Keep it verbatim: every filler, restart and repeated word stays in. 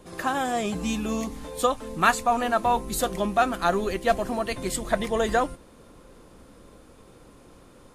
খাই দিলু so much পাওনে নাপাও পিছত গম পাম আৰু এতিয়া প্ৰথমতে কেঁচু খাদিবলৈ যাও